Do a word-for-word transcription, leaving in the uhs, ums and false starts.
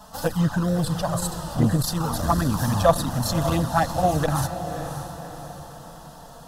that you can always adjust. You can see what's coming, you can adjust, you can see the impact, oh, we're going to have